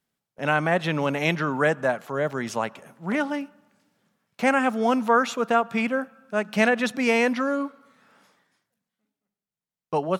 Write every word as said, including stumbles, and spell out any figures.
And I imagine when Andrew read that forever, he's like, really? Can't I have one verse without Peter? Like, can't I just be Andrew? But what